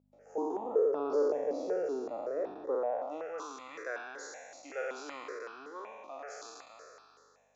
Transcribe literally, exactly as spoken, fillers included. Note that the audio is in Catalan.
Futur de les aplicacions d'internet per a les universitats i la recerca.